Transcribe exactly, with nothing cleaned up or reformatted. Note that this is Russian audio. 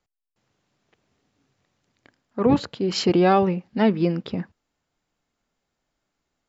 русские сериалы новинки